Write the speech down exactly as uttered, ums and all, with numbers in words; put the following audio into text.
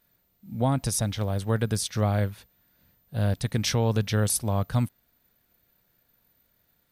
want to centralize? Where did this drive uh, to control the jurist law come from?